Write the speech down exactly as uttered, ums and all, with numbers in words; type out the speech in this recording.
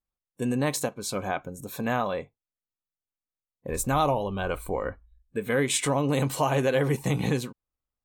Then the next episode happens, the finale. And it's not all a metaphor. They very strongly imply that everything is